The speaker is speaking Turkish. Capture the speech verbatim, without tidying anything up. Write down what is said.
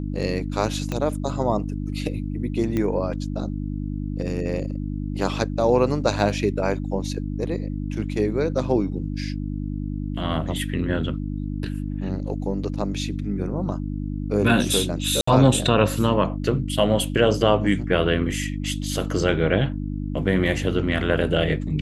Eee, karşı taraf daha mantıklı gibi geliyor o açıdan. Eee, ya, hatta oranın da her şey dâhil konseptleri Türkiye'ye göre daha uygunmuş. A! Tam Hiç bilmiyordum. Hımm, o konuda tam bir şey bilmiyorum ama öyle bir Ben söylenti de vardı Samos yani. tarafına baktım. Samos biraz daha Hı hı. büyük bir adaymış işte Sakız'a göre. O benim yaşadığım yerlere daha yakın